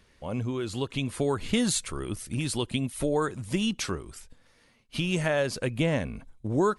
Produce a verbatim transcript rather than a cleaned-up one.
one who is looking for his truth. He's looking for the truth. He has, again, worked